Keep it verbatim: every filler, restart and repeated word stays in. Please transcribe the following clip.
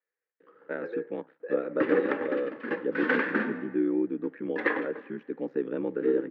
À ce point. Bah, bah, d'ailleurs, il euh, y a beaucoup de vidéos, de documentaires là-dessus. Je te conseille vraiment d'aller